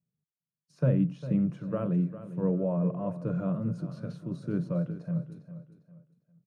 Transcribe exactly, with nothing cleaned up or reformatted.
Sage seemed to rally for a while after her unsuccessful suicide attempt.